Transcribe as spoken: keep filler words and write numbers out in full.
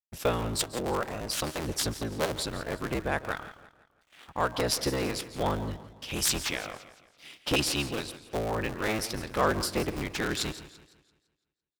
phones or as something that simply lives in our everyday background. Our guest today is one Casey Joe. Casey was born and raised in the Garden State of New Jersey.